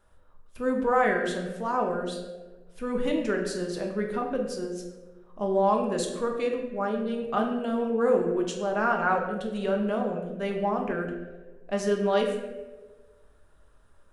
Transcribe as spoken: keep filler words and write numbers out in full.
through briars and flowers, through hindrances and recumbences, along this crooked, winding, unknown road which led on out into the unknown, they wandered, as in life